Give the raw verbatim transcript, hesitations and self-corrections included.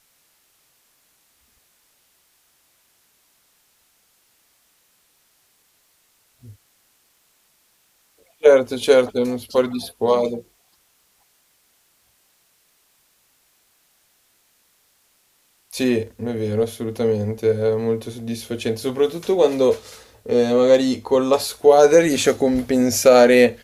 Certo, certo, è uno sport di squadra. Sì, è vero, assolutamente, è molto soddisfacente, soprattutto quando eh, magari con la squadra riesci a compensare